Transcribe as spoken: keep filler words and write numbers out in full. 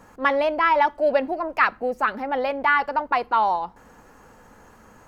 มันเล่นได้แล้วกูเป็นผู้กำกับกูสั่งให้มันเล่นได้ก็ต้องไปต่อ